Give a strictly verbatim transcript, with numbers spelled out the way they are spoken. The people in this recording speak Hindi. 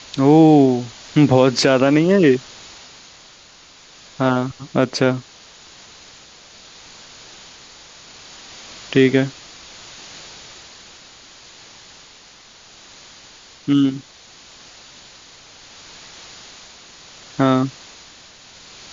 ओ, बहुत ज्यादा नहीं है ये? हाँ अच्छा। ठीक है। हम्म। हाँ।